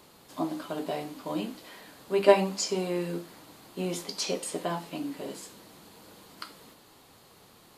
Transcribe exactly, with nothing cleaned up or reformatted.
on the collarbone point, we're going to use the tips of our fingers.